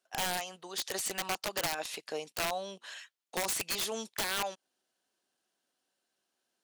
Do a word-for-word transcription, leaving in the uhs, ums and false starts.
a indústria cinematográfica. Então, conseguir juntar um